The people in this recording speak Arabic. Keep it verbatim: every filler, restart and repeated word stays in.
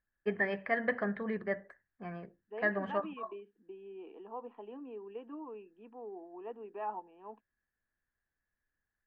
جدا. الكلب كان طولي بجد، يعني ده كلب ما يمكن ده شاء بي الله. بي بي اللي هو بيخليهم يولدوا ويجيبوا ولاد ويبيعهم يعني. هو